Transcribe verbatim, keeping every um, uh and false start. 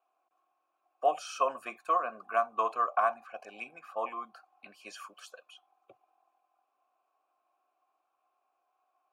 Paul's son Victor and granddaughter Annie Fratellini followed in his footsteps.